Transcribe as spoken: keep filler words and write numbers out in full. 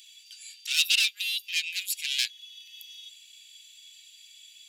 تقرب له للنمسك الله